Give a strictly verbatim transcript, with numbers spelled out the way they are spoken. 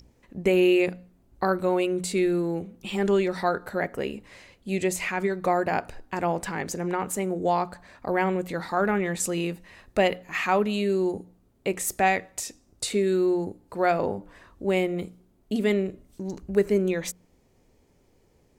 They are going to handle your heart correctly. You just have your guard up at all times. And I'm not saying walk around with your heart on your sleeve, but how do you expect to grow when even within your